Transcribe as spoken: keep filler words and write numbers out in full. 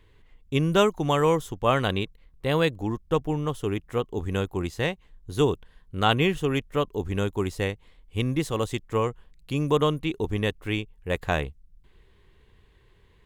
ইন্দৰ কুমাৰৰ ছুপাৰ নানীত তেওঁ এক গুৰুত্বপূৰ্ণ চৰিত্ৰত অভিনয় কৰিছে, য'ত নানীৰ চৰিত্ৰত অভিনয় কৰিছে হিন্দী চলচ্চিত্ৰৰ কিংবদন্তি অভিনেত্ৰী ৰেখাই।